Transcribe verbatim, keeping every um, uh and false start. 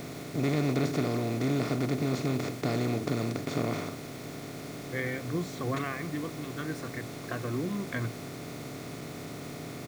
دي كانت مدرسة العلوم، دي اللي حببتني اصلا في التعليم والكلام ده بصراحة. آه، بص، هو انا عندي برضه مدرسه كانت بتاعت علوم، كانت